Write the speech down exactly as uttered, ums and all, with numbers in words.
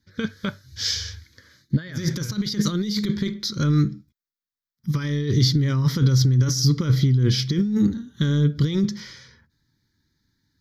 Naja. Also ich, das habe ich jetzt auch nicht gepickt, ähm, weil ich mir hoffe, dass mir das super viele Stimmen äh, bringt.